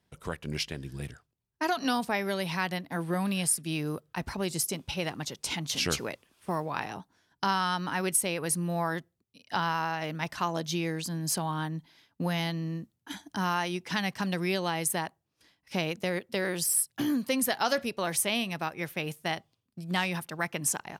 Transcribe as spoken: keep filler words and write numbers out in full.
a correct understanding later? I don't know if I really had an erroneous view. I probably just didn't pay that much attention sure. to it for a while. Um, I would say it was more uh, in my college years and so on when uh, you kind of come to realize that, okay, there there's things that other people are saying about your faith that now you have to reconcile.